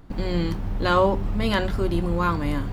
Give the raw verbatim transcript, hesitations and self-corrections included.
อืมแล้วไม่งั้นคือดีมึงว่างไหมอ่ะ